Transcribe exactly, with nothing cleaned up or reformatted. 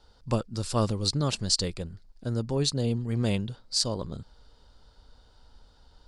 But the father was not mistaken, and the boy's name remained Solomon.